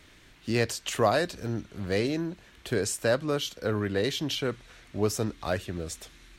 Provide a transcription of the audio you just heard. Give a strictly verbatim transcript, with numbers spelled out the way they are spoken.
He had tried in vain to establish a relationship with an alchemist.